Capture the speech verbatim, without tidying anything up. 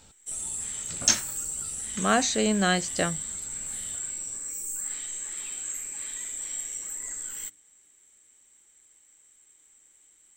Маша и Настя.